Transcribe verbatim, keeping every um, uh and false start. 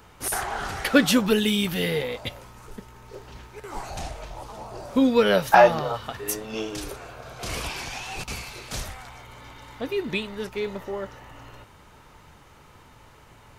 Could you believe it? Who would have thought? I believe. Have you beaten this game before?